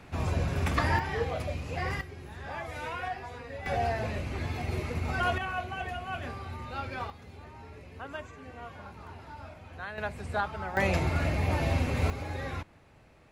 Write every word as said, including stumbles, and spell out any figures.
How much do you love them? Not enough to stop in the rain.